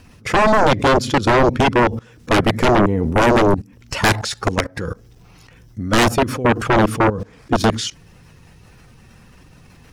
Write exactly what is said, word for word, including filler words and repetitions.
charming against his own people by becoming a Roman tax collector. Matthew four twenty-four is extremely